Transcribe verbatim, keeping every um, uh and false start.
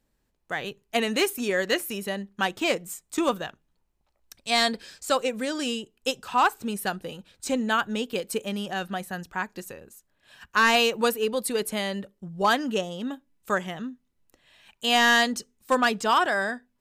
right? And in this year, this season, my kids, two of them. And so it really, it cost me something to not make it to any of my son's practices. I was able to attend one game for him. And for my daughter,